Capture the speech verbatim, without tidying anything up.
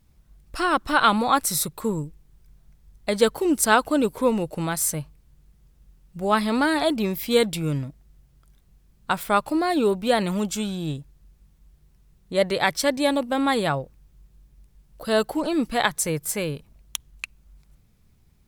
Paapa a mo ate sukuu. Agyakum taa kɔ ne kurom wɔ Kumase. Boahema adi mfe aduonu. Afrakoma yɛ obi a ne ho dwo yie. Yɛde akyɛdeɛ no bɛma yaw. Kwaku mpɛ ateetee.